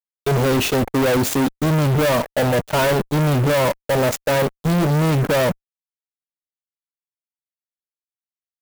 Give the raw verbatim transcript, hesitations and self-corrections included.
inhalation prayer, you say immigrant one more time, immigrant, understand, immigrant.